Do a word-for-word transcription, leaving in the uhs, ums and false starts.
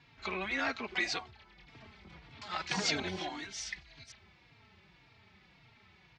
Eccolo nominato, eccolo preso. Attenzione, Points.